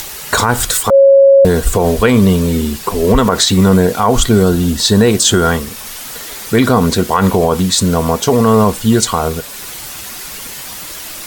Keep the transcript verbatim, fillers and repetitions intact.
Kræft fra forurening i coronavaccinerne afsløret i senatshøring. Velkommen til Brandgård Avisen nummer to hundrede og fireogtredive.